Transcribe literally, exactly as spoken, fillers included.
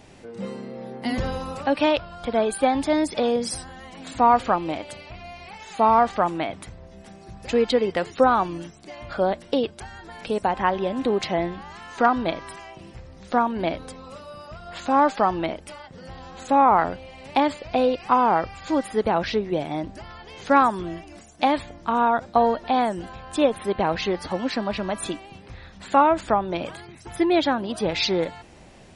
Okay, today's sentence is far from it. Far from it. 注意这里的 from 和 it 可以把它连读成 from it. From it. Far from it. Far, F A R 副词表示远。From, F R O M 介词表示从什么什么起。Far from it 字面上理解是